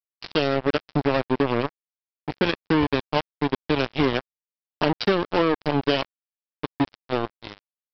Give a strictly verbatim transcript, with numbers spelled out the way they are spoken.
uh, reduction drive whatever. We put it through the, through the filler here until oil comes out of this hole here.